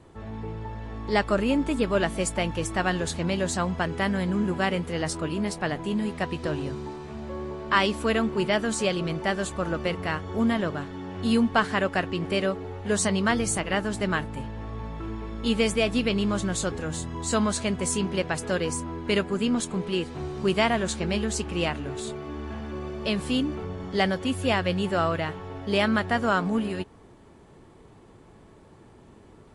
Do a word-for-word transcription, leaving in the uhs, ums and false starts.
La corriente llevó la cesta en que estaban los gemelos a un pantano en un lugar entre las colinas Palatino y Capitolio. Ahí fueron cuidados y alimentados por Loperca, una loba, y un pájaro carpintero, los animales sagrados de Marte. Y desde allí venimos nosotros, somos gente simple pastores, pero pudimos cumplir, cuidar a los gemelos y criarlos. En fin, la noticia ha venido ahora, le han matado a Amulio y...